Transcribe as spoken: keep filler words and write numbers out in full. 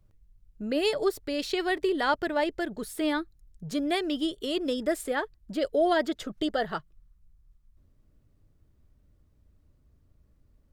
में उस पेशेवर दी लापरवाही पर गुस्से आं जि'न्नै मिगी एह् नेईं दस्सेआ जे ओह् अज्ज छुट्टी पर हा।